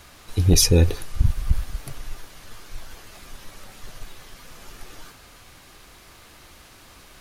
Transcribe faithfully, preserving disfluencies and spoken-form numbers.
he said.